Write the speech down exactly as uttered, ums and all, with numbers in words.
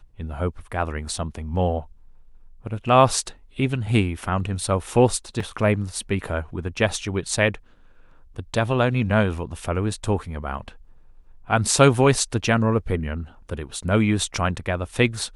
in the hope of gathering something more. But at last even he found himself forced to disclaim the speaker with a gesture which said, "The devil only knows what the fellow is talking about," and so voiced the general opinion that it was no use trying to gather figs